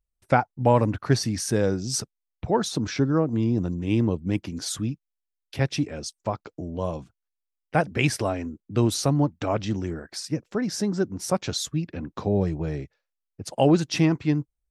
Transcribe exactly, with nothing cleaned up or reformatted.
Fat-bottomed Chrissy says, pour some sugar on me in the name of making sweet, catchy as fuck love. That bass line, those somewhat dodgy lyrics, yet Freddie sings it in such a sweet and coy way. It's always a champion